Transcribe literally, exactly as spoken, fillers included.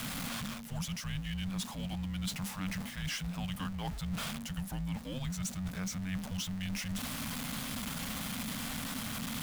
Forces Trade Union has called on the Minister for Education, Hildegard Nocton, to confirm that all existing S N A posts in mainstream